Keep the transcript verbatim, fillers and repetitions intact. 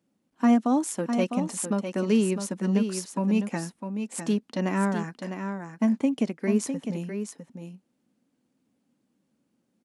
I have also I taken have also to smoke taken the leaves smoke of the Nux vomica, vomica, steeped in arak, and think it agrees, think with, it me. agrees with me.